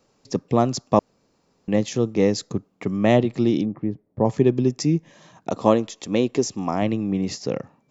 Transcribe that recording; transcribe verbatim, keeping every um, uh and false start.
The plant's power natural gas could dramatically increase profitability, according to Jamaica's mining minister.